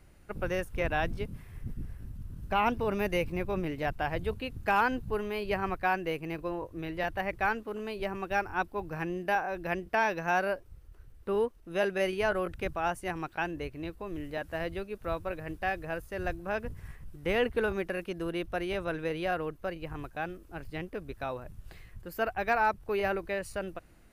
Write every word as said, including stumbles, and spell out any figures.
उत्तर प्रदेश के राज्य कानपुर में देखने को मिल जाता है, जो कि कानपुर में यह मकान देखने को मिल जाता है। कानपुर में यह मकान आपको घंटा घंटा घर टू वेलबेरिया रोड के पास यह मकान देखने को मिल जाता है, जो कि प्रॉपर घंटा घर से लगभग डेढ़ किलोमीटर की दूरी पर यह वेलबेरिया रोड पर यह मकान अर्जेंट बिका हुआ है। तो सर, अगर आपको यह लोकेशन